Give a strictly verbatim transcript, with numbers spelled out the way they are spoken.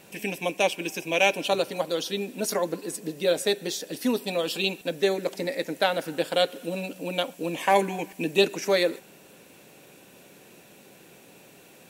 في ألفين وثمانية عشر بالاستثمارات، وإن شاء الله ألفين وواحد وعشرين نسرعوا بالدراسات باش ألفين واثنين وعشرين نبداو الاقتناءات نتاعنا في الباخرات ونحاولوا نداركوا شوية